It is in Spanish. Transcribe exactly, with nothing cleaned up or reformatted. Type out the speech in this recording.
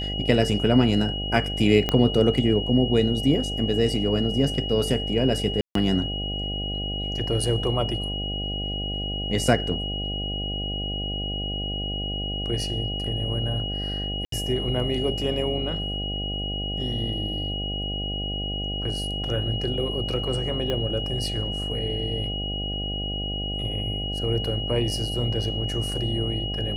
y que a las cinco de la mañana active como todo lo que yo digo como buenos días, en vez de decir yo buenos días, que todo se active a las siete de la mañana. Que todo sea automático. Exacto. Pues sí, tiene buena... Este, un amigo tiene una y pues realmente lo, otra cosa que me llamó la atención fue, eh, sobre todo en países donde hace mucho frío y tenemos